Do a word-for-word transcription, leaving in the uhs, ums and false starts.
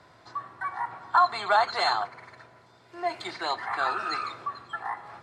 I'll be right down. Make yourself cozy.